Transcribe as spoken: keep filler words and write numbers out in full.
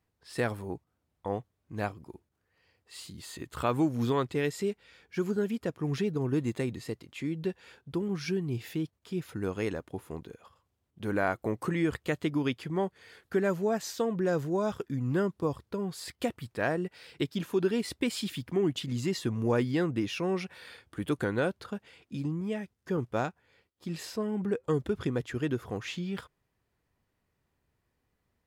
Cerveau en argot. Si ces travaux vous ont intéressé, je vous invite à plonger dans le détail de cette étude dont je n'ai fait qu'effleurer la profondeur. De là à conclure catégoriquement que la voix semble avoir une importance capitale et qu'il faudrait spécifiquement utiliser ce moyen d'échange plutôt qu'un autre, il n'y a qu'un pas qu'il semble un peu prématuré de franchir